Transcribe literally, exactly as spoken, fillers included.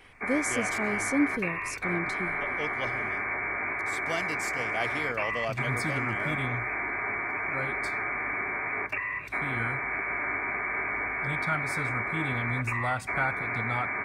This yeah. is Harry Sinfield, exclaimed he. O Oklahoma. Splendid state, I hear, although I've you never been there. You can see the repeating right here. Anytime it says repeating, it means the last packet did not